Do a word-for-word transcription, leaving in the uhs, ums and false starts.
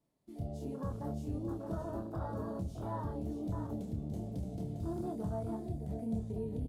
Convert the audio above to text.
Чего хочу, то получаю. Мне говорят, ты неприличный.